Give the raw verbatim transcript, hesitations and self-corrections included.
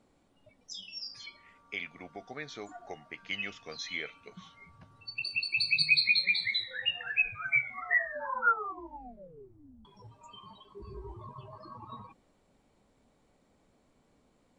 El grupo comenzó con pequeños conciertos.